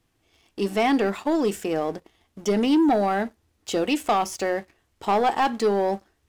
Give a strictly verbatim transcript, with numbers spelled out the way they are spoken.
Evander Holyfield, Demi Moore, Jodie Foster, Paula Abdul,